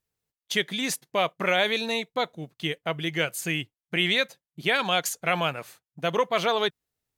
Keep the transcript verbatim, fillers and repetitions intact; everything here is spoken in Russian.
Чек-лист по правильной покупке облигаций. Привет, я Макс Романов. Добро пожаловать